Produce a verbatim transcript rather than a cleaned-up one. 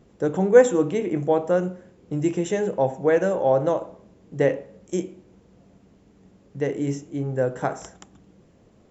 The Congress will give important indications of whether or not that it that is in the cards